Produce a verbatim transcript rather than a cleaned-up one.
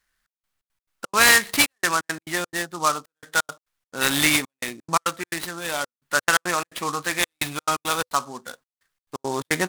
তবে ঠিক আছে মানে নিজেও যেহেতু ভারতের একটা আ লি মানে ভারতীয় হিসেবে আর তাছাড়া আমি অনেক ছোট থেকে ইস্ট বেঙ্গল ক্লাবের সাপোর্টার। তো সেক্ষেত্রে